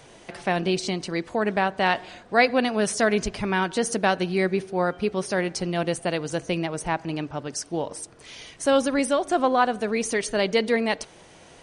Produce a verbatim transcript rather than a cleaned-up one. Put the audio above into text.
Foundation to report about that right when it was starting to come out, just about the year before people started to notice that it was a thing that was happening in public schools. So as a result of a lot of the research that I did during that time,